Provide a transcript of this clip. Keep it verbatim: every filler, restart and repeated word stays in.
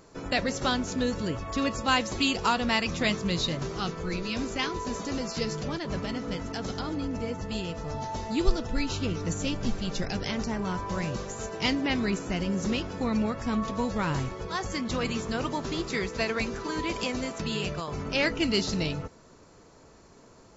that responds smoothly to its five-speed automatic transmission. A premium sound system is just one of the benefits of owning this vehicle. You will appreciate the safety feature of anti-lock brakes, and memory settings make for a more comfortable ride. Plus, enjoy these notable features that are included in this vehicle: air conditioning,